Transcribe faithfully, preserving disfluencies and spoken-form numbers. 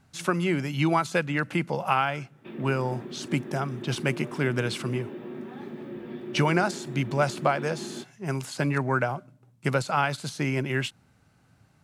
from you that you once said to your people, I will speak them. Just make it clear that it's from you. Join us, be blessed by this, and send your word out. Give us eyes to see and ears